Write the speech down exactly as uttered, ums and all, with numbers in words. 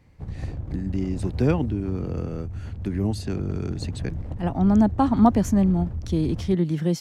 les auteurs de, euh, de violences euh, sexuelles? Alors, on n'en a pas, moi personnellement, qui ai écrit le livret